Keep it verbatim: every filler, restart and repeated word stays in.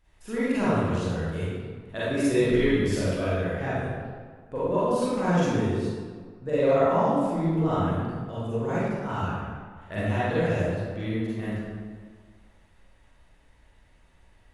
Three calendars on our gate. At least they appear to be such by their habit. But what will surprise you is, they are all three blind of the right eye, and have their heads, beards, and